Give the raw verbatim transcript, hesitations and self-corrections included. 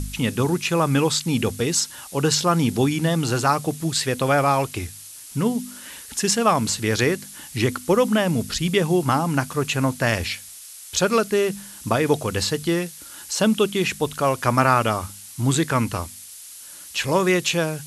doručila milostný dopis odeslaný vojínem ze zákopů světové války. Nu, chci se vám svěřit, že k podobnému příběhu mám nakročeno též. Před lety, baj oko deseti, jsem totiž potkal kamaráda, muzikanta. Člověče,